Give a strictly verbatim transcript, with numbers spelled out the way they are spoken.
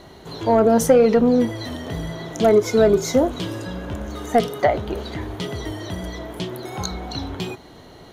ഓരോ സൈഡും വലിച്ച് വലിച്ച് സെറ്റാക്കി.